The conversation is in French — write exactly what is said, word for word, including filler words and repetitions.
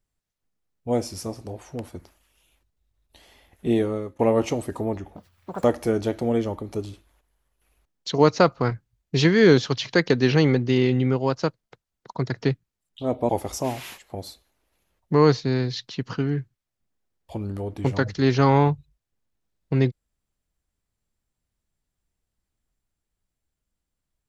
Ouais, c'est ça, ça t'en fout en fait. Et euh, pour la voiture, on fait comment du coup? On contacte euh, directement les gens, comme t'as dit. Sur WhatsApp, ouais. J'ai vu euh, sur TikTok, il y a des gens, ils mettent des numéros WhatsApp pour contacter. Ouais, pas, on va faire ça, hein, je pense. Ouais, ouais, c'est ce qui est prévu. Prendre le numéro des gens. Contacte les gens. On est